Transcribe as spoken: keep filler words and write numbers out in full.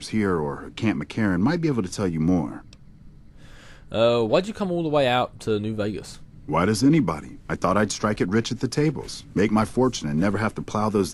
here or Camp McCarran might be able to tell you more. Uh, why'd you come all the way out to New Vegas? Why does anybody? I thought I'd strike it rich at the tables, make my fortune, and never have to plow those